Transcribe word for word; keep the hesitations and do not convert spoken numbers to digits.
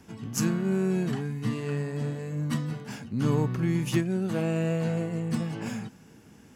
deviennent nos plus vieux rêves.